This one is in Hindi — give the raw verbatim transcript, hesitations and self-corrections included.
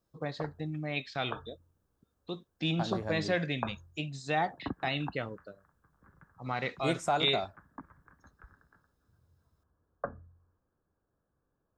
पैंसठ दिन में एक साल हो गया, तो तीन हाँ सौ जी हाँ जी। पैंसठ दिन में एग्जैक्ट टाइम क्या होता है हमारे एक अर्थ साल के? का।